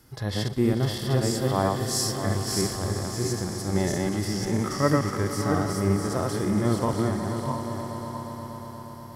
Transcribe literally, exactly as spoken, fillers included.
There should be enough space by this and people in existence. I mean, it is incredibly good science. I mean, there's absolutely no problem.